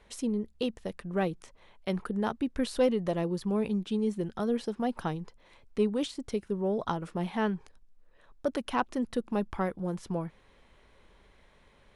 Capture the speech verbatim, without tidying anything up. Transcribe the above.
seen an ape that could write, and could not be persuaded that I was more ingenious than others of my kind, they wished to take the roll out of my hand. But the captain took my part once more.